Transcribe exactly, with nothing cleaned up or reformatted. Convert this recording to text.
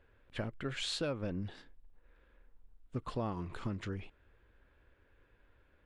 Chapter seven. The Clown Country.